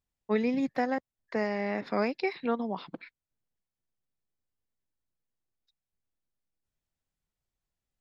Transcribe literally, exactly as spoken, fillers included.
قوليلي ثلاث فواكه لونهم احمر.